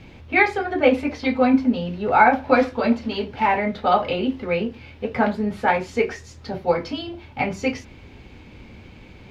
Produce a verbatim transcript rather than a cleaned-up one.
Here are some of the basics you're going to need. You are, of course, going to need pattern twelve eighty-three. It comes in size six to fourteen and six